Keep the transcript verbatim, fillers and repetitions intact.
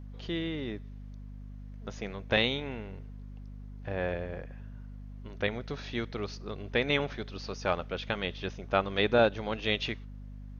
que, assim, não tem, é, não tem muito filtro, não tem nenhum filtro social, né, praticamente. Assim, tá no meio da, de um monte de gente